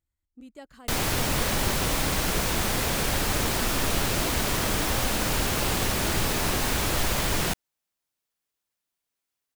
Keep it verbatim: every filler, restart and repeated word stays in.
मी त्या खाली